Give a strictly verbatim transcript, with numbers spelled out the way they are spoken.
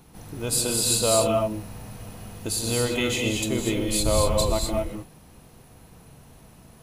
This is um, this is irrigation tubing, so it's not going to